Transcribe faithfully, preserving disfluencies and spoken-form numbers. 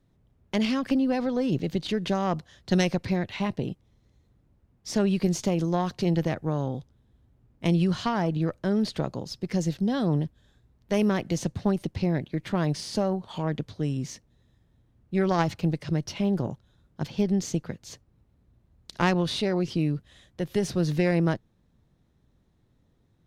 And how can you ever leave if it's your job to make a parent happy? So you can stay locked into that role and you hide your own struggles because if known, they might disappoint the parent you're trying so hard to please. Your life can become a tangle of hidden secrets. I will share with you that this was very much